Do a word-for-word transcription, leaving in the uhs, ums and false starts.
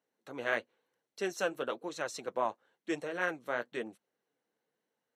tháng mười hai trên sân vận động quốc gia Singapore, tuyển Thái Lan và tuyển